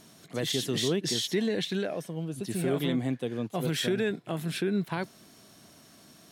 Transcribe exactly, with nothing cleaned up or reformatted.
weil es hier so ruhig ist. Stille, Stille außenrum. Wir sitzen die Vögel hier auf, im Hintergrund. Auf einem schönen, auf einem schönen Park.